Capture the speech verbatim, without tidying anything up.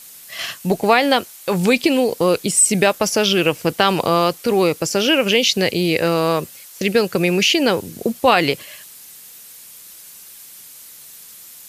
буквально выкинул из себя пассажиров. Там трое пассажиров, женщина и с ребенком и мужчина, упали.